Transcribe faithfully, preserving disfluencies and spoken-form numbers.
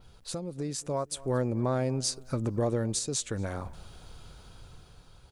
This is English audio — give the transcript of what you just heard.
Some of these thoughts were in the minds of the brother and sister now.